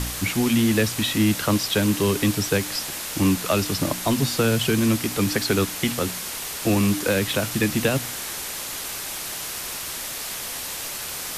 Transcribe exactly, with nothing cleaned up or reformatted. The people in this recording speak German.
Schwule, lesbische, Transgender, Intersex und alles, was noch anderes äh, Schönes noch gibt an sexueller Vielfalt und äh, Geschlechtsidentität.